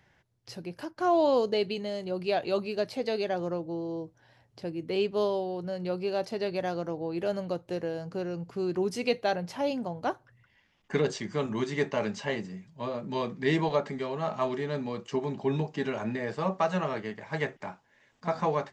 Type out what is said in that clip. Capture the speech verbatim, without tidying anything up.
저기 카카오 내비는 여기 여기가 최적이라 그러고 저기 네이버는 여기가 최적이라 그러고 이러는 것들은 그런 그 로직에 따른 차이인 건가? 그렇지. 그건 로직에 따른 차이지. 어, 뭐 네이버 같은 경우는 아 우리는 뭐 좁은 골목길을 안내해서 빠져나가게 하겠다. 카카오 같은